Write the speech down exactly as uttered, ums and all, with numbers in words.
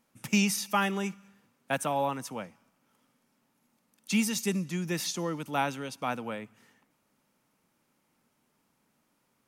Peace, finally, that's all on its way. Jesus didn't do this story with Lazarus, by the way,